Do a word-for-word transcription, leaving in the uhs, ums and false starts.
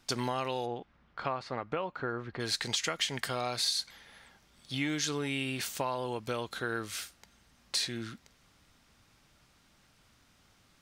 to model costs on a bell curve because construction costs usually follow a bell curve to